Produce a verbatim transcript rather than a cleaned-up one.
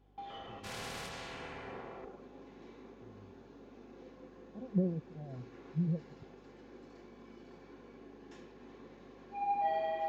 I don't know if uh, you have